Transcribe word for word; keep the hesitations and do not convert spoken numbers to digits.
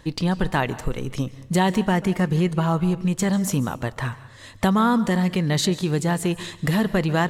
बेटियां प्रताड़ित हो रही थीं। जाति पाति का भेदभाव भी अपनी चरम सीमा पर था। तमाम तरह के नशे की वजह से घर परिवार